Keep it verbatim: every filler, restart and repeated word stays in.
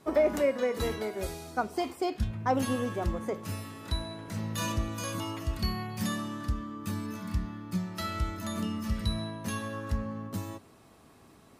Wait, wait, wait, wait, wait, wait. Come, sit, sit. I will give you Jumbo. Sit.